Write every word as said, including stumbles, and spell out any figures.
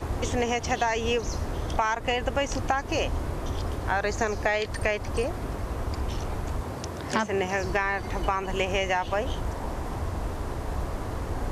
इसने है छदा ये पार कर दे सुता के और ऐसा काट काट के इसने है गांठ बांध ले है जा पाई।